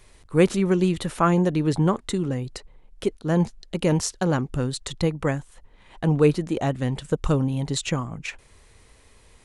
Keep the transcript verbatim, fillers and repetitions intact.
Greatly relieved to find that he was not too late, Kit leant against a lamp-post to take breath, and waited the advent of the pony and his charge.